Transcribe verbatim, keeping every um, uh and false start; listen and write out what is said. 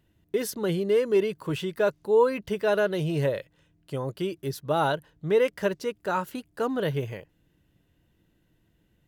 इस महीने मेरी खुशी का कोई ठिकाना नहीं है क्योंकि इस बार मेरे खर्चे काफ़ी कम रहे हैं।